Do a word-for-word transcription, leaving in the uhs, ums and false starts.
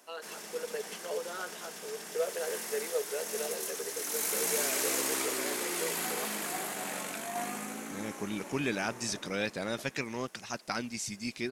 كل ما بيسمعوا ده حتى بتبقى من حاجات غريبة بجد. لا لا الميديكال كل كل الالعاب دي ذكريات. يعني انا فاكر ان هو كان حتى عندي سي دي كده